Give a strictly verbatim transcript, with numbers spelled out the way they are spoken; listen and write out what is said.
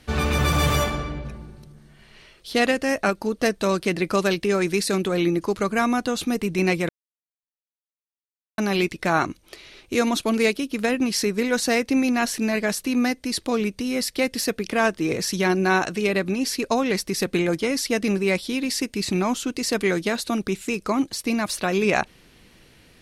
Χαίρετε, ακούτε το κεντρικό δελτίο ειδήσεων του ελληνικού προγράμματος με την Τίνα Γερμανού. Αναλυτικά. Η Ομοσπονδιακή Κυβέρνηση δήλωσε έτοιμη να συνεργαστεί με τις πολιτείες και τις επικράτειες για να διερευνήσει όλες τις επιλογές για την διαχείριση της νόσου της ευλογιάς των πυθίκων στην Αυστραλία.